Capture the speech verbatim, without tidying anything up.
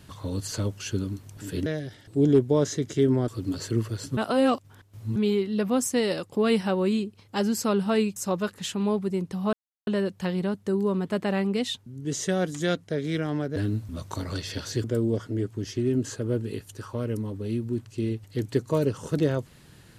خواهد سوق شدم فعلا او لباسی که ما خود مصروف هستم. آیا می لباس قوای هوایی از او سالهای سابق که شما بودین تا حال تغییرات در او آمده در رنگش؟ بسیار زیاد تغییر آمده و کارهای شخصی در او وقت می پوشیدیم. سبب افتخار ما به این بود که ابتکار خود